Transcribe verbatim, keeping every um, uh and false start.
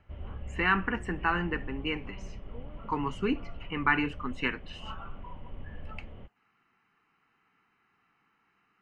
Se han presentado independientes, como suite en varios conciertos.